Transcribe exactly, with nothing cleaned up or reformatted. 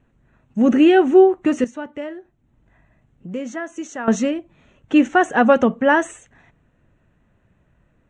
Voudriez-vous que ce soit elle, déjà si chargée, qui fasse à votre place